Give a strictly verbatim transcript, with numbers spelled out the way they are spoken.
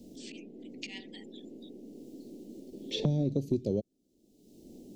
ฟินเหมือนกันอ่ะใช่ก็คือแต่ว่า